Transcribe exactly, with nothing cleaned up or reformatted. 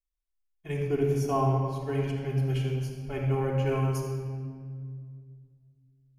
It included the song "Strange Transmissions" by Norah Jones.